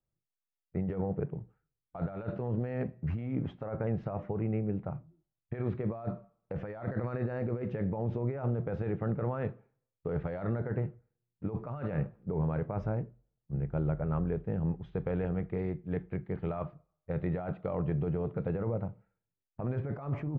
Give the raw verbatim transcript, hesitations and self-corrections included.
ان جگہوں پہ تو عدالتوں میں بھی اس طرح کا انصاف فوری نہیں ملتا. پھر اس کے بعد ایف آئی آر کٹوانے جائیں کہ بھائی چیک باؤنس ہو گیا، ہم نے پیسے ریفنڈ کروائیں، تو ایف آئی آر نہ کٹے. لوگ کہاں جائیں؟ لوگ ہمارے پاس آئے، ہم نے کہا اللہ کا نام لیتے ہیں. ہم اس سے پہلے ہمیں کہ الیکٹرک کے خلاف احتجاج کا اور جد و جہد کا تجربہ تھا، ہم نے اس پہ کام شروع